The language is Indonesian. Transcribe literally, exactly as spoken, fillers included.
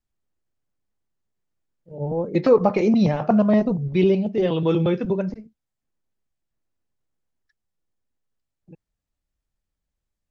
Oh, itu pakai ini ya, apa namanya tuh billing itu yang lumba-lumba itu bukan sih?